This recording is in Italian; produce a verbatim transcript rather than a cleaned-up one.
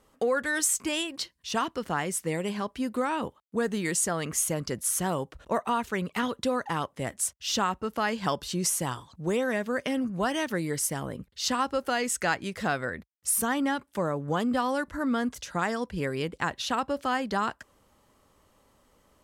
Orders stage? Shopify's there to help you grow. Whether you're selling scented soap or offering outdoor outfits, Shopify helps you sell. Wherever and whatever you're selling, Shopify's got you covered. Sign up for a one dollar per month trial period at shopify dot com.